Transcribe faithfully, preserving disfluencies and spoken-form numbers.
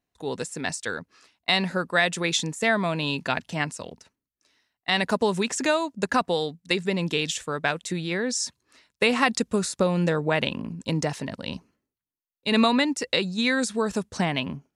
school this semester, and her graduation ceremony got canceled. And a couple of weeks ago, the couple, they've been engaged for about two years, they had to postpone their wedding indefinitely. In a moment, a year's worth of planning